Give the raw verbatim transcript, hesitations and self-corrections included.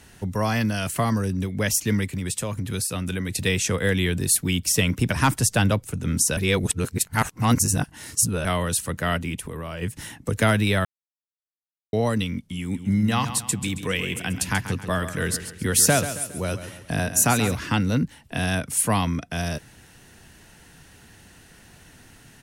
O'Brien, a farmer in West Limerick, and he was talking to us on the Limerick Today show earlier this week, saying people have to stand up for themselves. Hours for Gardaí to arrive, but Gardaí are warning you not to be brave and tackle burglars yourself. Well, uh, Sally O'Hanlon uh, from... Uh,